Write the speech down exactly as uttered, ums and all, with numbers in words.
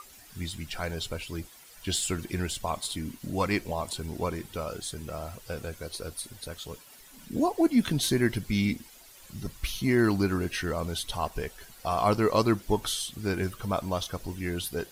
vis-a-vis China, especially, just sort of in response to what it wants and what it does. And uh, I think that's, that's, that's excellent. What would you consider to be the peer literature on this topic? Uh, are there other books that have come out in the last couple of years that